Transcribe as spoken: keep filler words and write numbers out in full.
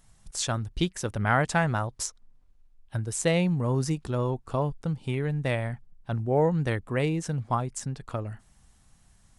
shone the peaks of the Maritime Alps, and the same rosy glow caught them here and there, and warmed their greys and whites into colour.